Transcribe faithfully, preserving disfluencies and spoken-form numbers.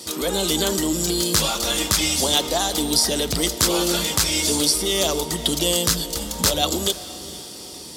Renalina know me. When I die, they will celebrate me. They will say I was good to them, but I won't.